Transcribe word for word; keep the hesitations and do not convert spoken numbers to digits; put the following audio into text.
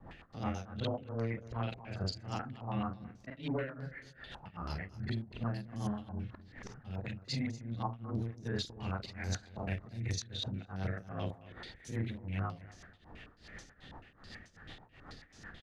Uh, don't worry, the podcast is not gone anywhere. I do plan on uh, continuing on with this podcast, but I think it's just a matter of figuring out